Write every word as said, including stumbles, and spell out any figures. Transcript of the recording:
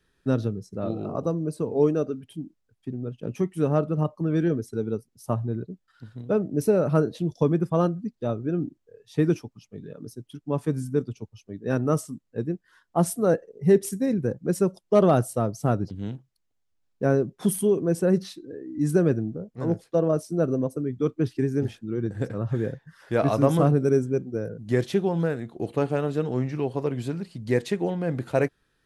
Sinerce mesela abi. Oo. Adam mesela oynadı bütün filmler. Yani çok güzel. Harbiden hakkını veriyor mesela biraz sahnelerin. Hı hı. Ben mesela hani şimdi komedi falan dedik ya abi, benim şey de çok hoşuma gidiyor. Yani mesela Türk mafya dizileri de çok hoşuma gidiyor. Yani nasıl dedim? Aslında hepsi değil de mesela Kurtlar Vadisi abi Hı sadece. hı. Yani Pusu mesela hiç e, izlemedim de. Ama Evet. Kurtlar Vadisi'ni nereden baksam belki dört beş kere izlemişimdir, öyle diyeyim sana abi yani. Ya Bütün adamın sahneler ezberimde yani. gerçek olmayan Oktay Kaynarca'nın oyunculuğu o kadar güzeldir ki gerçek olmayan bir karakter